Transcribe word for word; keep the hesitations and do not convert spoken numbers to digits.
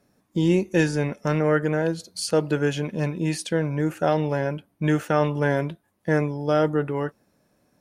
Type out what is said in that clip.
E is an unorganized subdivision in eastern Newfoundland, Newfoundland and Labrador.